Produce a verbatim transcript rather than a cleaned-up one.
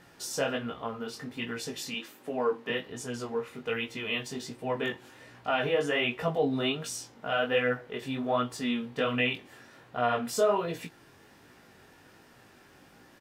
seven on this computer, sixty-four bit. It says it works for thirty-two and sixty-four bit. Uh, he has a couple links uh, there if you want to donate. Um, so if